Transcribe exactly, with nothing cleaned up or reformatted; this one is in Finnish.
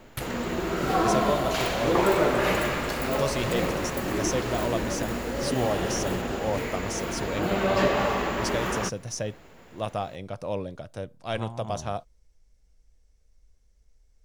Se kontakti on tosi hektistä. Tässä ei pitää olla missään suojassa oottamassa sun enkat. Koska itse asiassa tässä ei lataa enkat ollenkaan. Että ainut tapa saada